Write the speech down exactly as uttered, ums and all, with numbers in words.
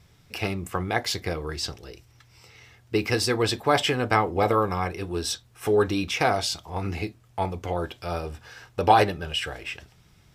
came from Mexico recently, because there was a question about whether or not it was four D chess on the on the part of the Biden administration.